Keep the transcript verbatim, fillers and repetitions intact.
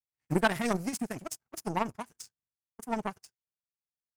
And we've got to hang on these two things. What's, what's the law of the prophets? What's the law of the prophets?